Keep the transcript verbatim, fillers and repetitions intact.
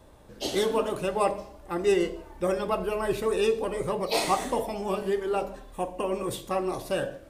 এই পদক্ষেপত আমি ধন্যবাদ জনাইছোঁ। এই পদক্ষেপত সত্ৰসমূহৰ যিবিলাক সত্ৰ অনুষ্ঠান আছে